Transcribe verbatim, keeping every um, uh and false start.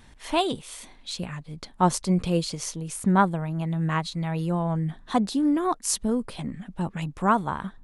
Faith, she added, ostentatiously smothering an imaginary yawn, had you not spoken about my brother,